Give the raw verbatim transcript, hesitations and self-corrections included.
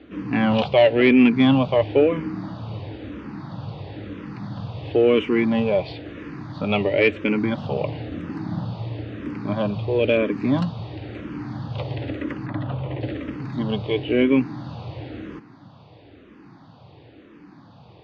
And we'll start reading again with our four. Four is reading a yes. So number eight is going to be a four. Go ahead and pull it out again. Give it a good jiggle.